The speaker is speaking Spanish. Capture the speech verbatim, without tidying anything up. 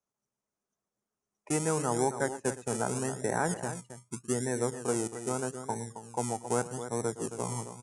Tiene una boca excepcionalmente ancha y tiene dos proyecciones con, como cuernos sobre sus ojos.